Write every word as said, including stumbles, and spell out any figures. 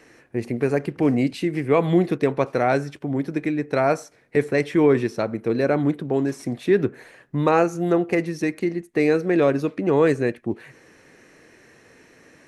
A gente tem que pensar que, pô, Nietzsche viveu há muito tempo atrás e, tipo, muito do que ele traz reflete hoje, sabe? Então ele era muito bom nesse sentido, mas não quer dizer que ele tenha as melhores opiniões, né? Tipo,